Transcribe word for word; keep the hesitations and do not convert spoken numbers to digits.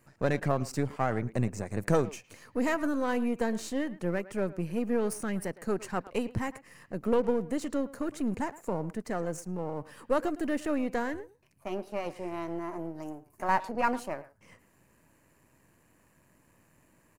when it comes to hiring an executive coach. We have on the line Yu Dan-shi, Director of Behavioral Science at Coach Hub APAC, a global digital coaching platform, to tell us more. Welcome to the show, Yu Dan. Thank you, Adrian and Ling. Glad to be on the show.